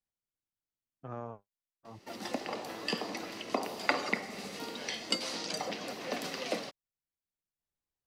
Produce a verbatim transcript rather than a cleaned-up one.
اه. اه.